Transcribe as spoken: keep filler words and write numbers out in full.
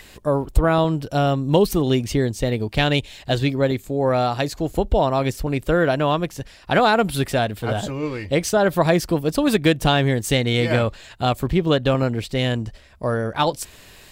around um, most of the leagues here in San Diego County as we get ready for uh, high school football on August twenty-third. I know I'm ex- I know Adam's excited for that. Absolutely. Excited for high school. It's always a good time here in San Diego yeah. uh, for people that don't understand or are out